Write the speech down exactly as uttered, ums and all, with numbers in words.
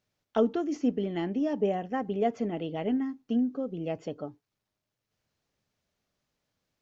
Autodiziplina handia behar da bilatzen ari garena tinko bilatzeko.